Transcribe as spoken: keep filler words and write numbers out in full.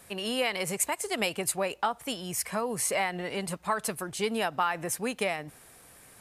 Ian is expected to make its way up the East Coast and into parts of Virginia by this weekend.